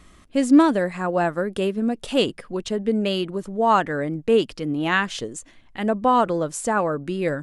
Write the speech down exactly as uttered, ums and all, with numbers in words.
His mother, however, gave him a cake which had been made with water and baked in the ashes, and a bottle of sour beer.